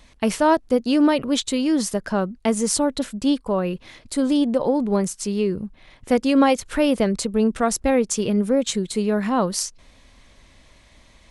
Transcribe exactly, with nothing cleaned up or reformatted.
I thought that you might wish to use the cub as a sort of decoy to lead the old ones to you, that you might pray them to bring prosperity and virtue to your house.